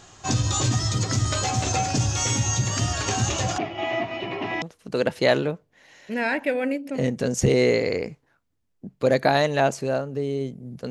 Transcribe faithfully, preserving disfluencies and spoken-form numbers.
fotografiarlo. Ah, qué bonito. Entonces, por acá en la ciudad donde,